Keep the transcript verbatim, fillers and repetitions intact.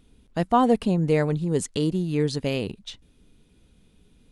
My father came there when he was eighty years of age.